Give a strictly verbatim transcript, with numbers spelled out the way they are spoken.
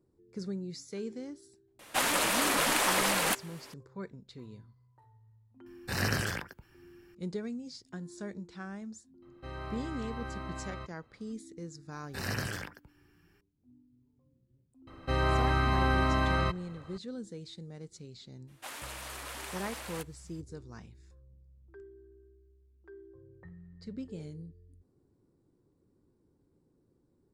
Because when you say this, you know what's most important to you. And during these uncertain times, being able to protect our peace is valuable. So I invite you to join me in a visualization meditation that I call the Seeds of Life. To begin,